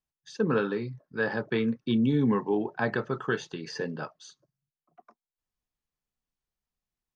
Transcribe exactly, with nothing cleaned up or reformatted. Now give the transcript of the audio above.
Similarly, there have been innumerable Agatha Christie send-ups.